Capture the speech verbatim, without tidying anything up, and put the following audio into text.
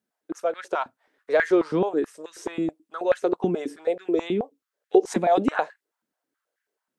você vai gostar. Já JoJo, se você não gostar do começo e nem do meio, você vai odiar.